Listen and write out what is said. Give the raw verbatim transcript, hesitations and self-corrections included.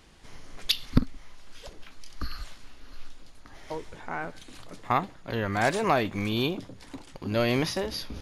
Oh, half. Okay. Huh? Imagine like me, no aim assist,